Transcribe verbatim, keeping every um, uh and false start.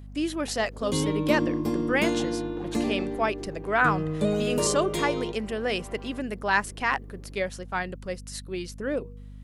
These were set closely together, the branches, which came quite to the ground, being so tightly interlaced that even the glass cat could scarcely find a place to squeeze through.